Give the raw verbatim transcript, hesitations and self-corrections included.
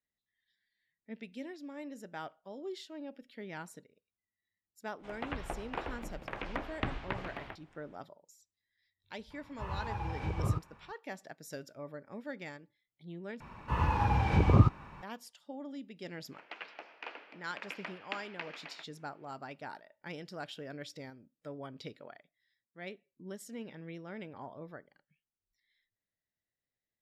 Right? Beginner's mind is about always showing up with curiosity. It's about learning the same concepts over and over at deeper levels. I hear from a lot of you that you listen to the podcast episodes over and over again, and you learn. That's totally beginner's mind. Not just thinking, oh, I know what she teaches about love. I got it. I intellectually understand the one takeaway, right? Listening and relearning all over again.